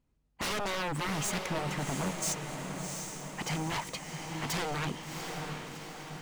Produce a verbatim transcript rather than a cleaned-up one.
I heard my own voice echoing through the woods. I turned left, I turned right.